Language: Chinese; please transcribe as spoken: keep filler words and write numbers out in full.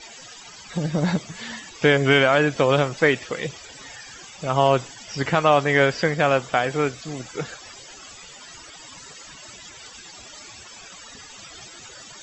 对对对，而且走得很废腿，然后只看到那个剩下的白色的柱子。